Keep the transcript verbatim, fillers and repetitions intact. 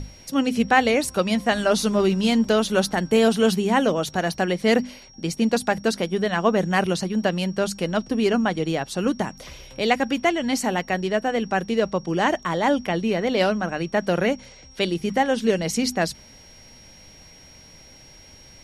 municipales comienzan los movimientos, los tanteos, los diálogos para establecer distintos pactos que ayuden a gobernar los ayuntamientos que no obtuvieron mayoría absoluta. En la capital leonesa, la candidata del Partido Popular a la alcaldía de León, Margarita Torre, felicita a los leonesistas